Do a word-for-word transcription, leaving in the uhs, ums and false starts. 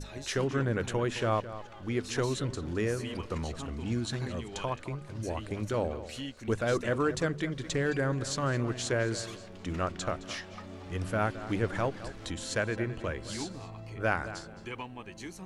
Children in a toy shop, we have chosen to live with the most amusing of talking and walking dolls, without ever attempting to tear down the sign which says, "Do not touch." In fact, we have helped to set it in place. That